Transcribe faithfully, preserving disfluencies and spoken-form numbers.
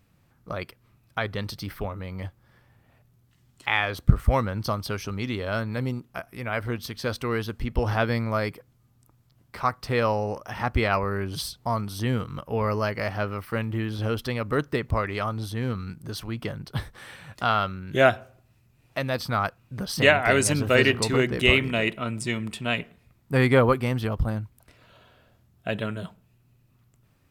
like identity forming as performance on social media. And I mean, you know, I've heard success stories of people having like cocktail happy hours on Zoom, or like I have a friend who's hosting a birthday party on Zoom this weekend. um, yeah. And that's not the same yeah, thing I was invited a to a game party. night on Zoom tonight. There you go. What games are y'all playing? I don't know.